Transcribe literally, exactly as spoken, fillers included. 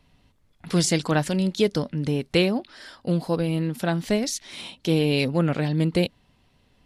pues el corazón inquieto de Theo, un joven francés que, bueno, realmente